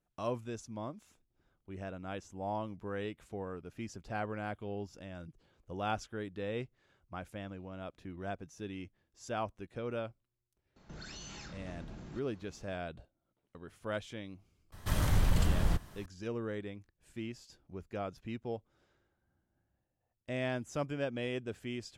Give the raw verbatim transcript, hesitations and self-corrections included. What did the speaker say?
of this month. We had a nice long break for the Feast of Tabernacles and the last great day. My family went up to Rapid City, South Dakota, and really just had a refreshing and exhilarating feast with God's people. And something that made the feast